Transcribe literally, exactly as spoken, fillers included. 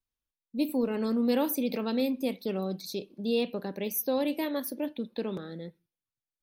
Vi furono numerosi ritrovamenti archeologici, di epoca preistorica ma soprattutto romana.